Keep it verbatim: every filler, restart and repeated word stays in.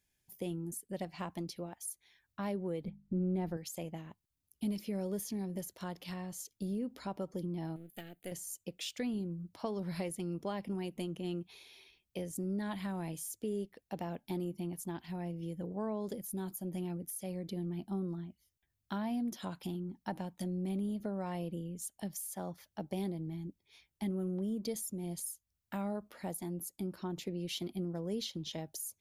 things that have happened to us. I would never say that. And if you're a listener of this podcast, you probably know that this extreme, polarizing, black and white thinking is not how I speak about anything. It's not how I view the world. It's not something I would say or do in my own life. I am talking about the many varieties of self-abandonment, and when we dismiss our presence and contribution in relationships